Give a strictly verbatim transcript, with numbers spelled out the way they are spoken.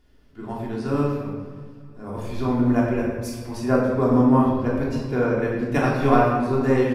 Le plus grand philosophe, euh, refusant de me l'appeler, ce qu'il considère du coup à un moment la petite euh, la littérature à la Zodège.